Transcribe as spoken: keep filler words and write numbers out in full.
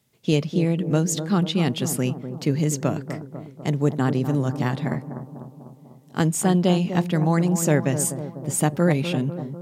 He adhered most conscientiously to his book and would not even look at her. On Sunday, after morning service, the separation,